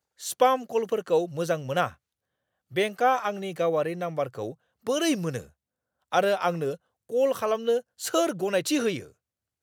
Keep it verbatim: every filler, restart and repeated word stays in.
Sperm कलफोरखौ मोजां मोना। बेंकआ आंनि गावारि नाम्बारखौ बोरै मोनो आरो आंनो कल खालामनो सोर गनायथि होयो?